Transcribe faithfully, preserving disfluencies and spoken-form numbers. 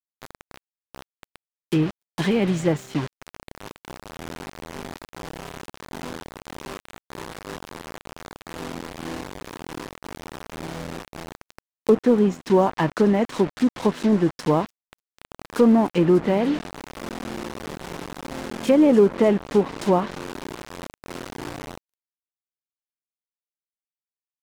et réalisation. Autorise-toi à connaître au plus profond de toi. Comment est l'autel? Quel est l'autel pour toi?